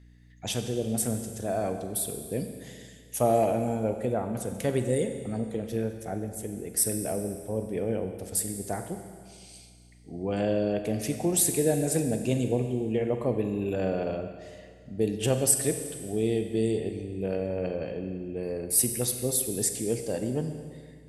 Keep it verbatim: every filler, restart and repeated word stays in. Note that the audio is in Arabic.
عشان تقدر مثلا تترقى او تبص لقدام. فانا لو كده عامه كبدايه انا ممكن ابتدي اتعلم في الاكسل او الباور بي اي او التفاصيل بتاعته. وكان في كورس كده نازل مجاني برضو ليه علاقه بال بالجافا سكريبت وبالسي بلس بلس والاس كيو ال تقريبا،